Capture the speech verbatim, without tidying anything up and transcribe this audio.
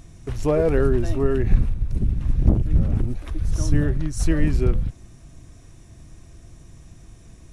This ladder is where uh, series series of